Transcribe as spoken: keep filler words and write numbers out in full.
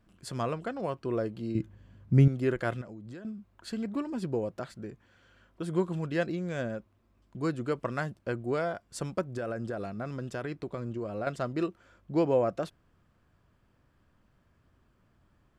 semalam kan waktu lagi minggir karena hujan, seinget gue lu masih bawa tas deh. Terus gue kemudian inget, gue juga pernah, eh, gue sempet jalan-jalanan mencari tukang jualan sambil gue bawa tas.